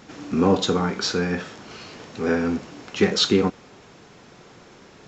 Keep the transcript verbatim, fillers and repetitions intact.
motorbike safe, um, jet ski on